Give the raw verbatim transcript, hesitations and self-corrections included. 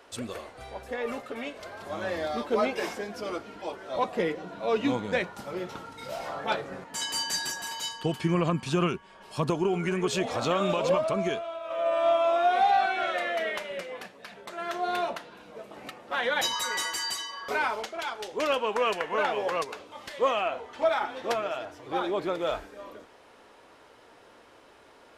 Ok, look at me. Look at me. Il senso ok, oh, you that. Right. 도핑을 한 피자를 화덕으로 옮기는 것이 가장 마지막 단계. Vai, vai. Bravo, bravo. Bravo, bravo, bravo, bravo. 와, voilà. 이거 어떻게 하는 거야?